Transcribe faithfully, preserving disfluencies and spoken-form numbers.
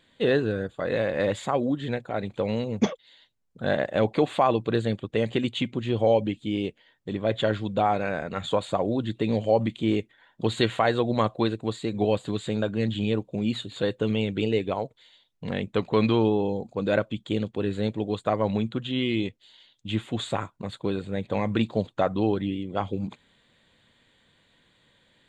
Beleza, é, fa- é- é saúde, né, cara? Então, é, é o que eu falo, por exemplo, tem aquele tipo de hobby que ele vai te ajudar na, na sua saúde, tem um hobby que você faz alguma coisa que você gosta e você ainda ganha dinheiro com isso, isso aí também é bem legal, né? Então, quando, quando eu era pequeno, por exemplo, eu gostava muito de, de fuçar nas coisas, né? Então, abrir computador e arrumar